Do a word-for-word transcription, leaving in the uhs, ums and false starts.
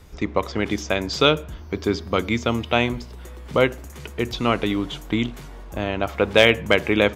the proximity sensor, which is buggy sometimes, but it's not a huge deal. And after that, battery life